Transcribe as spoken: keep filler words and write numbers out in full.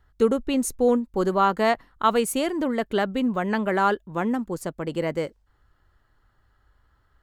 துடுப்பின் ஸ்பூன் பொதுவாக அவை சேர்ந்துள்ள கிளப்பின் வண்ணங்களால் வண்ணம் பூசப்படுகிறது.